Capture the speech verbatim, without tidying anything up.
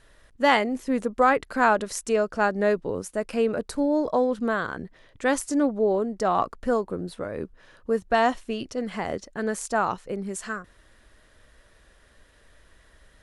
Then, through the bright crowd of steel-clad nobles, there came a tall old man, dressed in a worn, dark pilgrim's robe, with bare feet and head, and a staff in his hand.